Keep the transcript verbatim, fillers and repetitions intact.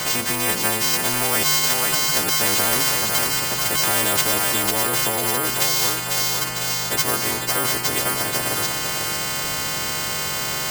keeping it nice and white. At the same time, it's trying out that seawater foam word. It's working perfectly on my side.